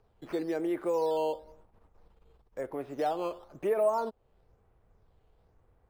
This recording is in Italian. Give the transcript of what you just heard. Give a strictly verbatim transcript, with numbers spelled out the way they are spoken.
che il mio amico, eh, come si chiama? Piero An